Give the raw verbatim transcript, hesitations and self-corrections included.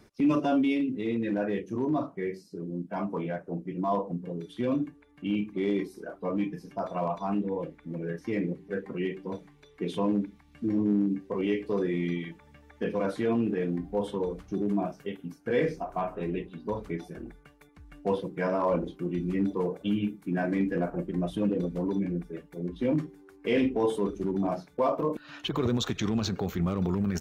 sino también en el área de Churrumas, que es un campo ya confirmado con producción y que es, actualmente se está trabajando, como les decía, en los tres proyectos, que son un proyecto de perforación del pozo Churrumas equis tres, aparte del equis dos, que es el pozo que ha dado el descubrimiento y finalmente la confirmación de los volúmenes de producción, el pozo Churrumas cuatro. Recordemos que Churrumas se confirmaron volúmenes